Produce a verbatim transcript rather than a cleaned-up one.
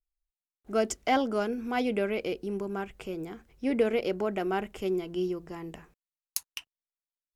Got Elgon, ma yudore e Imbo mar Kenya, yudore e border mar Kenya gi Uganda.